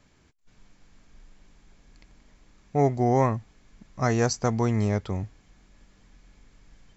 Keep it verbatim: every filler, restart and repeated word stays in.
Ого, а я с тобой нету.